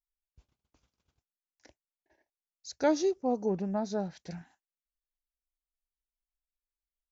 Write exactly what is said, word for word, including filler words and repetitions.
скажи погоду на завтра